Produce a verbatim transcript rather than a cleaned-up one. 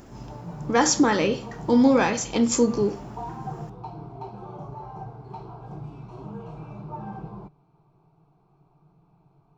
Ras Malai Omurice and Fugu